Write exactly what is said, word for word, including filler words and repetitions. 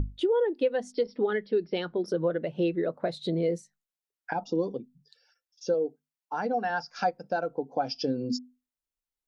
Do you want to give us just one or two examples of what a behavioral question is? Absolutely. So I don't ask hypothetical questions